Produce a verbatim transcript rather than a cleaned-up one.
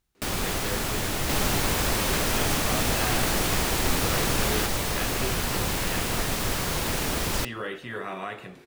See right here how I can